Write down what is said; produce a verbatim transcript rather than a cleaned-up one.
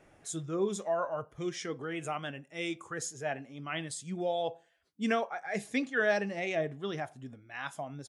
So those are our post-show grades. I'm at an A. Chris is at an A minus. You all, you know, I, I think you're at an A. I'd really have to do the math on this